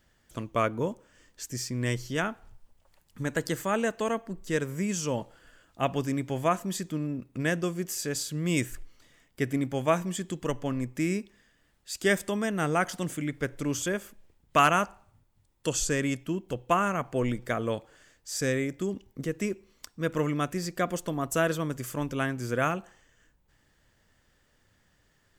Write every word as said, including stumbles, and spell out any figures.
στον πάγκο. Στη συνέχεια, με τα κεφάλαια τώρα που κερδίζω από την υποβάθμιση του Νέντοβιτς σε Σμιθ και την υποβάθμιση του προπονητή, σκέφτομαι να αλλάξω τον Φιλίπ Πετρούσεφ παρά το σερί του, το πάρα πολύ καλό σερί του, γιατί με προβληματίζει κάπως το ματσάρισμα με τη front line της Real.